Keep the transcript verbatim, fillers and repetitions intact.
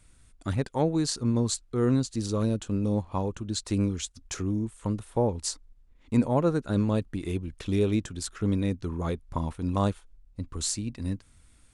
I had always a most earnest desire to know how to distinguish the true from the false, in order that I might be able clearly to discriminate the right path in life and proceed in it.